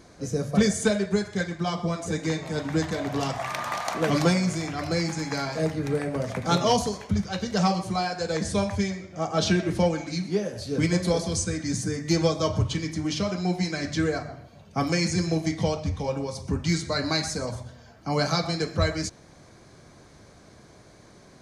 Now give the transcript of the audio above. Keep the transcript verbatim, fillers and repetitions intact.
Please celebrate Kenny Black once again. Celebrate Kenny Black. Amazing, amazing guy. Thank you very much. And also, please, I think I have a flyer that there is something uh, I'll show you before we leave. Yes, yes. We need to also say this, uh, give us the opportunity. We shot a movie in Nigeria, amazing movie called The Call. It was produced by myself, and we're having the private